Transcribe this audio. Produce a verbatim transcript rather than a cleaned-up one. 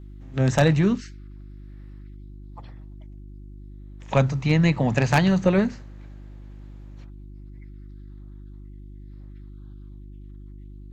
¿Dónde sale Juice? ¿Cuánto tiene? ¿Como tres años tal vez?